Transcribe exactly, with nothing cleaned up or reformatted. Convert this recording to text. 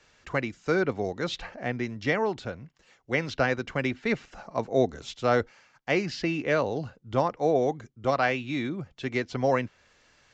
twenty-third of August, and in Geraldton, Wednesday the twenty-fifth of August. So a c l dot org dot a u to get some more information.